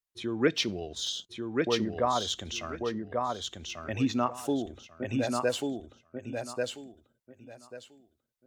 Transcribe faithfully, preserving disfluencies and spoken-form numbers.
It's your rituals. It's your rituals. Where your God is concerned. Where your God is concerned. And He's not fooled. And He's not fooled. And He's not fooled. And that's that's fooled.